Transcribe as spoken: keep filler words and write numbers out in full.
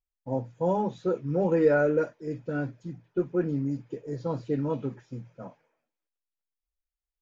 En France, Montréal est un type toponymique essentiellement occitan.